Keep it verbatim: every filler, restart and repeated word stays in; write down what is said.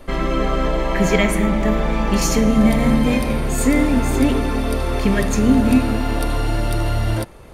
クジラさんと一緒に並んでスイスイ気持ちいいね。